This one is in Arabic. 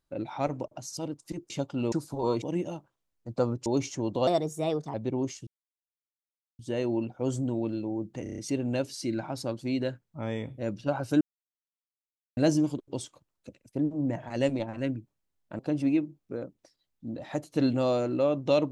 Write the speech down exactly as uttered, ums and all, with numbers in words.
الحرب اثرت فيه بشكل، شوف طريقه انت وشه اتغير ازاي وتعبير وشه ازاي، والحزن وال- والتاثير النفسي اللي حصل فيه ده. ايوه. آه، بصراحه الفيلم لازم ياخد اوسكار، فيلم عالمي عالمي. انا ما كانش بيجيب آه، حته اللي هو اللي هو الضرب